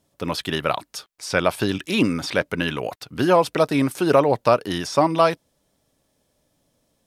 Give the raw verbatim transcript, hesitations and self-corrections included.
och skriver att Sellafield In släpper ny låt. Vi har spelat in fyra låtar i Sunlight.